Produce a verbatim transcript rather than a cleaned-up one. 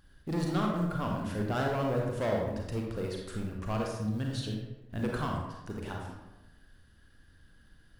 It is not uncommon for a dialogue like the following to take place between a Protestant minister and a convert to the Catholic.